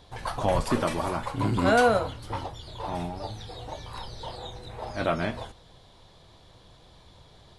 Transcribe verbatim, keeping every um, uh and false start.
거시다 뭐 하나. 어. 어. 에라네.